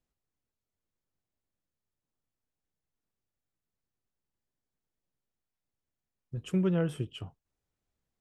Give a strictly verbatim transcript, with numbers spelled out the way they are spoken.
네, 충분히 할 수 있죠.